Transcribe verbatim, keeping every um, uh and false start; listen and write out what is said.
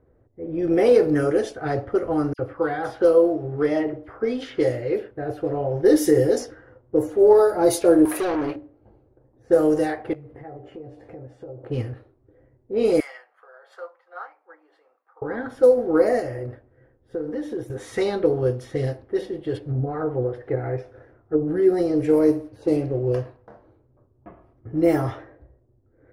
You may have noticed I put on the Proraso Red Pre-Shave. That's what all this is, before I started filming, so that could have a chance to kind of soak in. And for our soap tonight, we're using Proraso Red. So this is the sandalwood scent. This is just marvelous, guys. I really enjoyed sandalwood. Now,